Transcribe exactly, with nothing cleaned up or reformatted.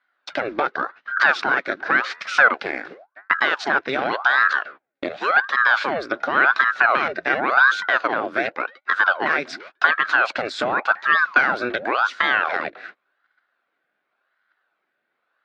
can buckle, just like a craft soda can. It's not the only danger. In humid conditions, the cork can ferment and release ethanol vapor. At nights, temperatures can soar to three thousand degrees Fahrenheit.